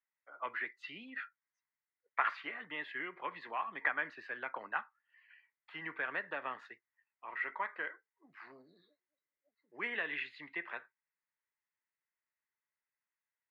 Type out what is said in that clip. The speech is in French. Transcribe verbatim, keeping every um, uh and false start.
euh, objectives, partielles bien sûr, provisoires, mais quand même c'est celle-là qu'on a, qui nous permettent d'avancer. Alors je crois que vous, oui, la légitimité